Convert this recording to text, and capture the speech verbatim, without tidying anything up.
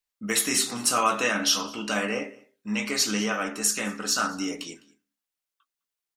Beste hizkuntza batean sortuta ere, nekez lehia gaitezke enpresa handiekin.